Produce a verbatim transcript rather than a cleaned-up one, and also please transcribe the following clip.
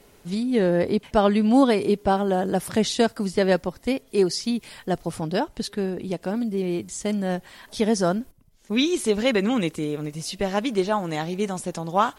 vie euh, et par l'humour et, et par la, la fraîcheur que vous y avez apportée et aussi la profondeur, parce qu'il y a quand même des scènes euh, qui résonnent. Oui, c'est vrai. Ben nous, on était, on était super ravis. Déjà, on est arrivé dans cet endroit.